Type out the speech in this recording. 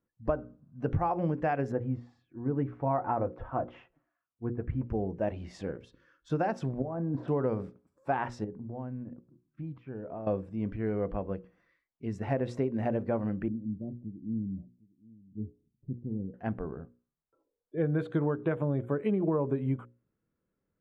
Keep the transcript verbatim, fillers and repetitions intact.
But the problem with that is that he's really far out of touch with the people that he serves. So that's one sort of facet, one feature of the Imperial Republic, is the head of state and the head of government being invested in this particular emperor. And this could work definitely for any world that you